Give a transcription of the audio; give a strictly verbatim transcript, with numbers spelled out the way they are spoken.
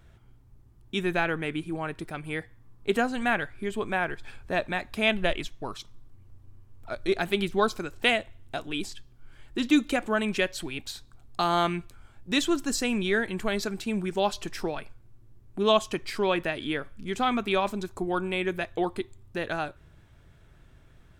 Either that or maybe he wanted to come here. It doesn't matter. Here's what matters. That Matt Canada is worse. I think he's worse for the fit, at least. This dude kept running jet sweeps. Um, this was the same year, in twenty seventeen, we lost to Troy. We lost to Troy that year. You're talking about the offensive coordinator that, orca- that uh,